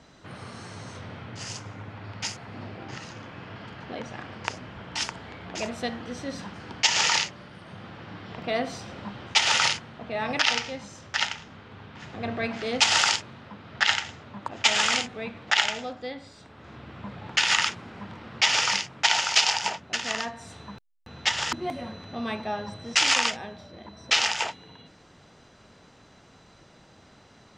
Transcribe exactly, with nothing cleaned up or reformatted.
Place that. Like I said, this is okay. That's okay. I'm gonna break this. I'm gonna break this. Okay, I'm gonna break all of this. Okay, that's. Oh my gosh, this is really unsafe.